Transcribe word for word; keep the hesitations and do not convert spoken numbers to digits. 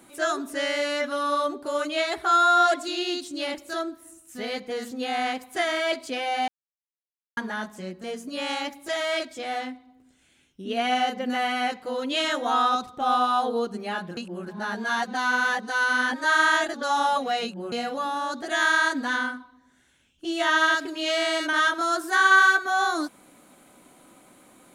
Chcący w konie chodzić nie chcą, cytyz nie chcecie, na cytyz nie chcecie. Jedne kunie od południa, górna na na na nardołej górnie od rana. Jak mnie mamo za